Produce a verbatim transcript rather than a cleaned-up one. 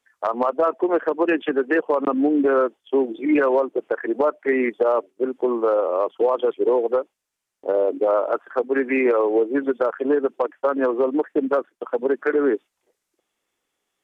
ماده کوم خبره چې د دې خو نه مونږ څوګي اول ته تقریبات کوي دا بالکل اسواجه شروع ده دا خبرې دی وزیر د داخلي د پاکستان یو ځل مخکې دا خبرې کړې وي